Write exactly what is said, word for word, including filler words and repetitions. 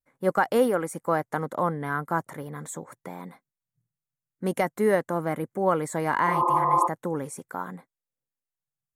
joka ei olisi koettanut onneaan Katriinan suhteen. Mikä työtoveri, puoliso ja äiti hänestä tulisikaan.